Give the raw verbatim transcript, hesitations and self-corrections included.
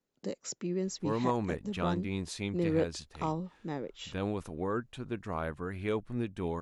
the experience we had at the run. For a moment, John Dean seemed to hesitate. Our marriage. Then with a word to the driver, he opened the door